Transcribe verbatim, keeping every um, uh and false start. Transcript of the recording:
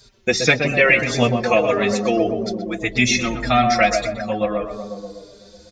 The secondary club colour is gold, with additional contrasting colour of